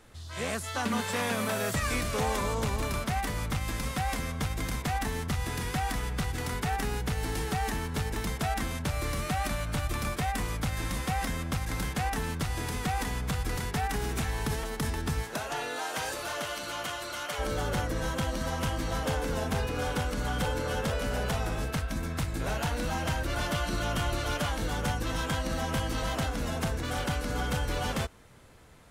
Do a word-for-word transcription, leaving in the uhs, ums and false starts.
Esta noche me desquito.